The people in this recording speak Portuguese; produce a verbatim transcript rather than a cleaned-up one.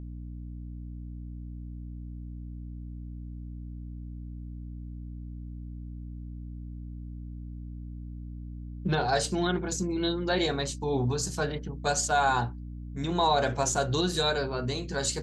Não, acho que um ano pra cinco minutos não daria, mas, tipo, você fazer, tipo, passar em uma hora, passar doze horas lá dentro, acho que